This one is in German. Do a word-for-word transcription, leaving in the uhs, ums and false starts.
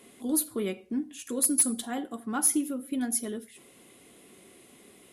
Großprojekten stoßen zum Teil auf massive finanzielle Schwierigkeiten.